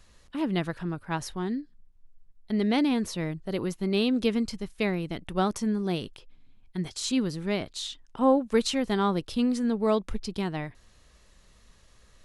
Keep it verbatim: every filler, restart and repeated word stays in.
"I have never come across one." And the men answered that it was the name given to the fairy that dwelt in the lake, and that she was rich, oh, richer than all the kings in the world put together.